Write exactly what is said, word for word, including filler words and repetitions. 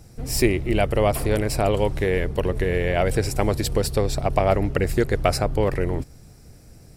Sí, y la aprobación es algo que por lo que a veces estamos dispuestos a pagar un precio que pasa por renuncia.